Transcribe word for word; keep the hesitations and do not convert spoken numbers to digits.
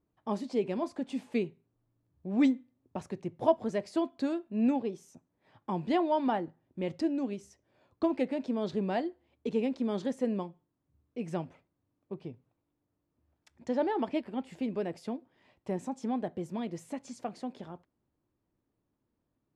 Ensuite, il y a également ce que tu fais. Oui, parce que tes propres actions te nourrissent. En bien ou en mal, mais elles te nourrissent. Comme quelqu'un qui mangerait mal et quelqu'un qui mangerait sainement. Exemple. Ok. T'as jamais remarqué que quand tu fais une bonne action, tu as un sentiment d'apaisement et de satisfaction qui,